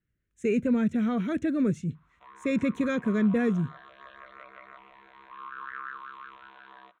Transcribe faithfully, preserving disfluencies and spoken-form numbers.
sai ita ma ta hau har ta gama ci, sai ta kira karen daji